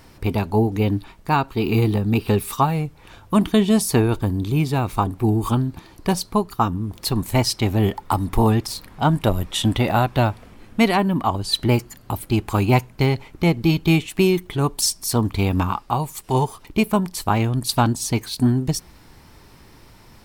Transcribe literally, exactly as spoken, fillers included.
Pädagogin Gabriele Michel-Freu und Regisseurin Lisa van Buren das Programm zum Festival am Puls am Deutschen Theater mit einem Ausblick auf die Projekte der D T Spielclubs zum Thema Aufbruch, die vom zweiundzwanzigsten bis